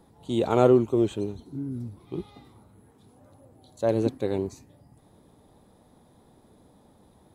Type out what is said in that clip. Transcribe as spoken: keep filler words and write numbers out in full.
কি আনারুল কমিশনার চার হাজার টাকা নিচ্ছে।